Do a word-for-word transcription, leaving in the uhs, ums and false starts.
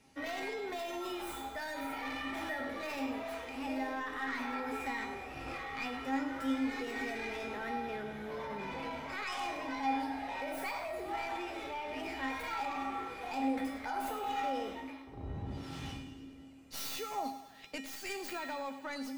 Many, many stars in the planet. Hello, I'm Musa. I don't think there's a man on the moon. Hi everybody. The sun is very, very hot and, and it's also big. Sure, it seems like our friends